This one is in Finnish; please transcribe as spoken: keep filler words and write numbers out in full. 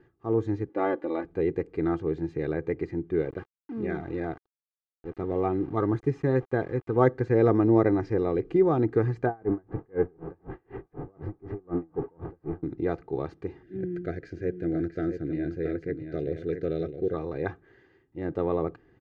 halusin sitten ajatella, että itsekin asuisin siellä ja tekisin työtä. Mm. Ja, ja, ja tavallaan varmasti se, että, että vaikka se elämä nuorena siellä oli kiva, niin kyllähän sitä äärimmäistä köyhyyttä. Varsinkin silloin niin kohtasin jatkuvasti. Mm. Että kahdeksankymmentäseitsemän vuonna Tansaniaan sen jälkeen, kun talous oli todella kuralla. Ja, ja tavallaan